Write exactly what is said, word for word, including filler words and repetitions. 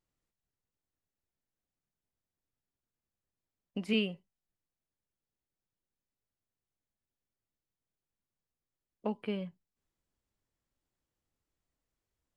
जी। Okay.